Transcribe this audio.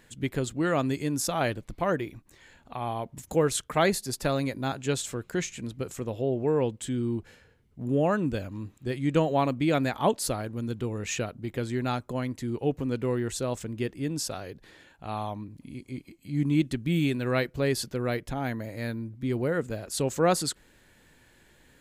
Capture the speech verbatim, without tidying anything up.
because we're on the inside at the party. Uh, of course, Christ is telling it not just for Christians, but for the whole world, to warn them that you don't want to be on the outside when the door is shut, because you're not going to open the door yourself and get inside. Um, you, you need to be in the right place at the right time and be aware of that. So for us, as